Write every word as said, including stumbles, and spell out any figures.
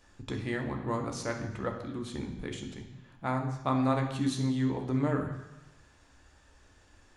To hear what Rhoda said interrupted Lucien impatiently. And I'm not accusing you of the murder.